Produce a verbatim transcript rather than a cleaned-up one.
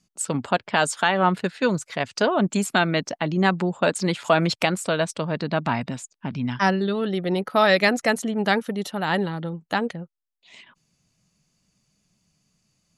zum Podcast Freiraum für Führungskräfte und diesmal mit Alina Buchholz und ich freue mich ganz doll, dass du heute dabei bist, Alina. Hallo, liebe Nicole. Ganz, ganz lieben Dank für die tolle Einladung. Danke.